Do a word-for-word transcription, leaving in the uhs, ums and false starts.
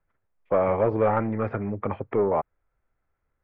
فغصب عني مثلا ممكن احطه